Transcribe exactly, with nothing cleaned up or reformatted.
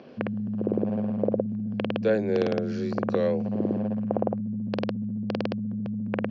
Тайная жизнь коал.